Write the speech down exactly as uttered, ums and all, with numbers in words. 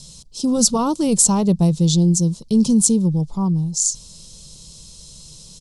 He was wildly excited by visions of inconceivable promise.